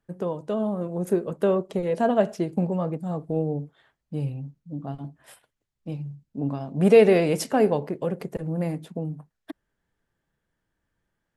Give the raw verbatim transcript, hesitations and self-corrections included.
또 어떤 모습, 어떻게 살아갈지 궁금하기도 하고, 예, 뭔가, 예, 뭔가 미래를 예측하기가 어렵기, 어렵기 때문에 조금